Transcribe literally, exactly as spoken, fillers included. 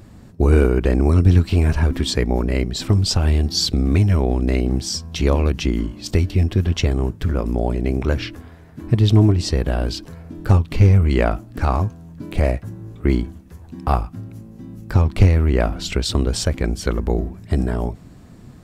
word, and we'll be looking at how to say more names from science, mineral names, geology. Stay tuned to the channel to learn more in English. It is normally said as calcarea, calcarea, calcarea, stress on the second syllable. And now